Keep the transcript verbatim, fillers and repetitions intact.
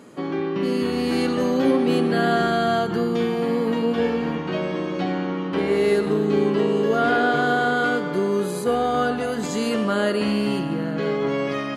iluminado pelo luar dos olhos de Maria.